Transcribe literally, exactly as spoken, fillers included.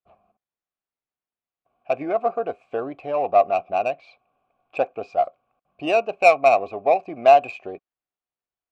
Have you ever heard a fairy tale about mathematics? Check this out. Pierre de Fermat was a wealthy magistrate